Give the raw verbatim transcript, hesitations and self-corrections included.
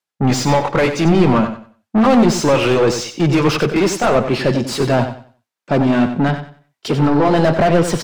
Не смог пройти мимо, но не сложилось, и девушка перестала приходить сюда. Понятно. Кивнул он и направился в